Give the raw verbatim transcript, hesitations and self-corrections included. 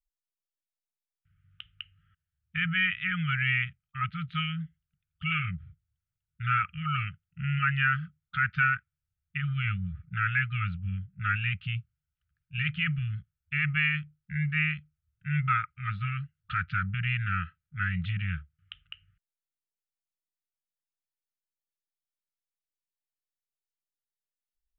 ebe e nwere ọtụtụ klọb na ụlọ mmanya kacha ewu ewu na Lagos bụ na Lekki. Lekki bụ ebe ndị mba ọzọ kacha biri na Naịjirịa.